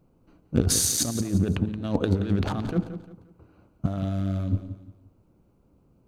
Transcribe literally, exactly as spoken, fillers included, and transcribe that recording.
is somebody that we know as a vivid hunter. Um,